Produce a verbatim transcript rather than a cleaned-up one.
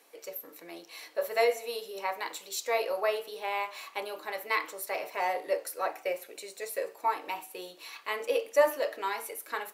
bit different for me. But for those of you who have naturally straight or wavy hair and your kind of natural state of hair looks like this, which is just sort of quite messy, and it does look nice, it's kind of